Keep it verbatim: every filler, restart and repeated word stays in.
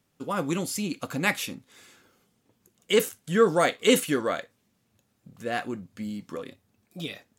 Why? We don't see a connection. If you're right, if you're right, that would be brilliant. Yeah.